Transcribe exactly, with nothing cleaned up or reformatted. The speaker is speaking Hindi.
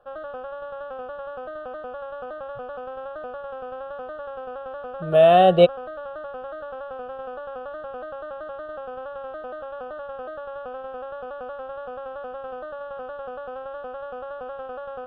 मैं देख